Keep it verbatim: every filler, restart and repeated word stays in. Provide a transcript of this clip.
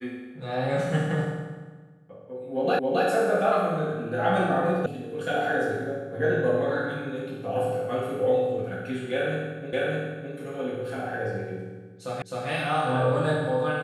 ايوه. والله والله تصدق تعرف ان اللي عمل العمليه دي ممكن يكون خلق حاجه زي كده. مجال البرمجه كمان ان انتوا بتعرفوا تفهموا فيه بعمق وتركزوا جامد جامد، ممكن هو اللي يكون خلق حاجه زي كده. صحيح صحيح، اه ما بقول لك موضوع